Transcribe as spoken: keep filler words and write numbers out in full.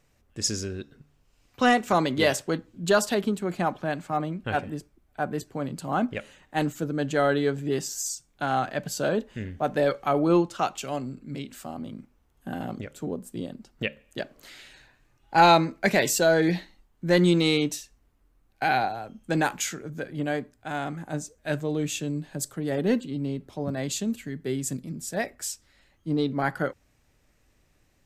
This is a... Plant farming, yeah. yes. We're just taking into account plant farming okay. at this at this point in time. Yep. And for the majority of this uh, episode. Mm. But there, I will touch on meat farming um, yep. towards the end. Yeah. Yeah. Um, okay, so then you need uh, the natural, the, you know, um, as evolution has created, you need pollination through bees and insects. You need micro